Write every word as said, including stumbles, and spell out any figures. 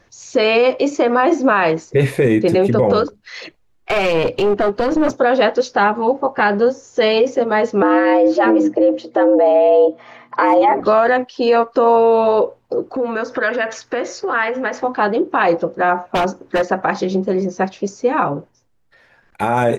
C e C++, Perfeito, entendeu? que Então, bom. todos, é, então, todos os meus projetos estavam focados C, C++, JavaScript também. Aí agora que eu tô com meus projetos pessoais mais focado em Python para essa parte de inteligência artificial. Ah,